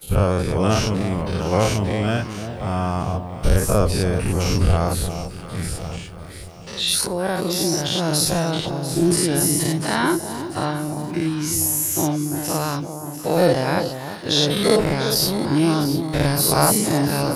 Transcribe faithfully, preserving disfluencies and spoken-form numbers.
zvláštny, zvláštny a predstavte vašu rázu. Skôr ako som sa univerzita a by som chcela povedať, že do prácu nie len pre vlastné, ale